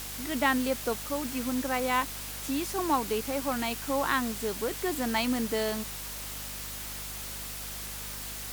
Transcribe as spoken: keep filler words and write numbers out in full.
गोदान लेपटपखौ दिहुनग्राया थि समाव दैथायहरनायखौ आं जोबोद गोजोन्नाय मोनदों।